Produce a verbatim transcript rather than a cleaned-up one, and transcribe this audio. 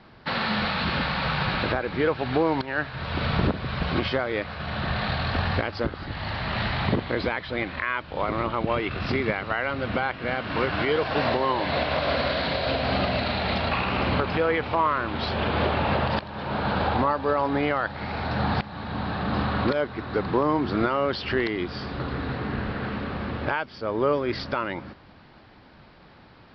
I've got a beautiful bloom here. Let me show you. That's a, there's actually an apple. I don't know how well you can see that. Right on the back of that beautiful bloom. Perpelia Farms, Marlboro, New York. Look at the blooms in those trees. Absolutely stunning.